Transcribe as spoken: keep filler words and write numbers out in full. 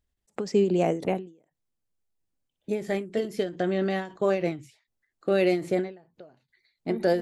posibilidades realidad. Y esa intención también me da coherencia, coherencia en el actuar. Entonces,